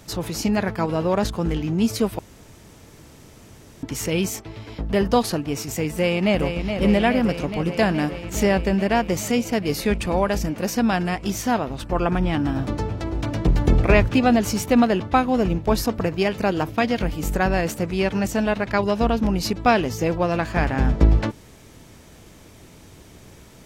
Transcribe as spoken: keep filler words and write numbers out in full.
Las oficinas recaudadoras con el inicio veintiséis del dos al dieciséis de enero en el área metropolitana se atenderá de seis a dieciocho horas entre semana y sábados por la mañana. Reactivan el sistema del pago del impuesto predial tras la falla registrada este viernes en las recaudadoras municipales de Guadalajara.